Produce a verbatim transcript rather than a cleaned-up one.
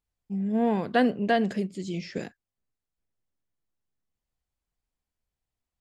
哦，但但你可以自己选。